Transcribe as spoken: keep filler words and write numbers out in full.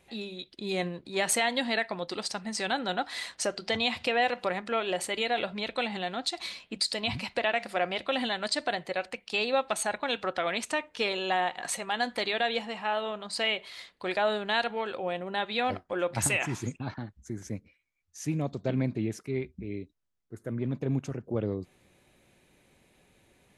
Y, y, en, y hace años era como tú lo estás mencionando, ¿no? O sea, tú tenías que ver, por ejemplo, la serie era los miércoles en la noche y tú tenías que esperar a que fuera miércoles en la noche para enterarte qué iba a pasar con el protagonista que la semana anterior habías dejado, no sé, colgado de un árbol o en un avión o lo que Ajá, sea. sí, sí, ajá, sí, sí, sí. Sí, no, totalmente. Y es que, eh, pues también me trae muchos recuerdos